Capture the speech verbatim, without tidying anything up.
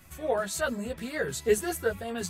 four suddenly appears. Is this the famous